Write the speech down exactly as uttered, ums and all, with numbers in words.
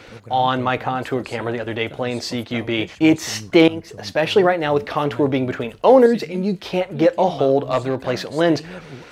on my Contour camera the other day playing C Q B. It stinks, especially right now with Contour being between owners and you can't get a hold of the replacement lens.